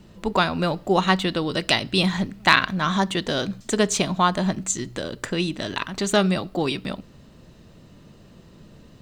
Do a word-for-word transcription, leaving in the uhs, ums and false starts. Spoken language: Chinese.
不管有没有过，他觉得我的改变很大，然后他觉得这个钱花得很值得，可以的啦，就算没有过也没有。